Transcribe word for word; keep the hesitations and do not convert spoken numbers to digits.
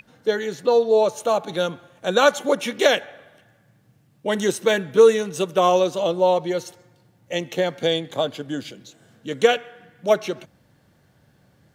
There is no law stopping them, and that's what you get when you spend billions of dollars on lobbyists and campaign contributions. You get what you pay.